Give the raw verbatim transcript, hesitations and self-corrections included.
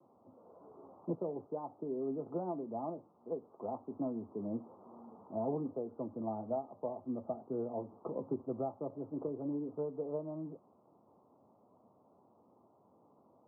This old shaft here, we just ground it down. It's, it's scrap, it's no use to me. Uh, I wouldn't say something like that, apart from the fact that I'll cut a piece of the brass off just in case I need it for a bit of an energy.